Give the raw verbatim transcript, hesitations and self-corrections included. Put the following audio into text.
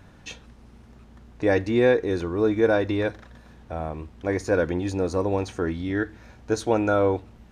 The idea is a really good idea. Um, like I said, I've been using those other ones for a year. This one though,